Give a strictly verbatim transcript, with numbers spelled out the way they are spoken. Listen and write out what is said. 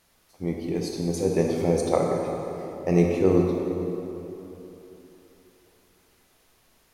Community is to misidentify his target, and he killed